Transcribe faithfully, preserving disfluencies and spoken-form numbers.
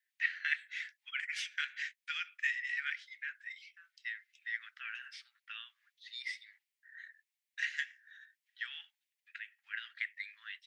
Por esa tontería, imagínate, hija, que Diego te habrás asustado muchísimo. Yo recuerdo que tengo de